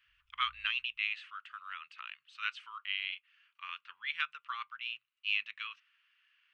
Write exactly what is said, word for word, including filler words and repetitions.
about ninety days for a turnaround time. So that's for a uh, to rehab the property and to go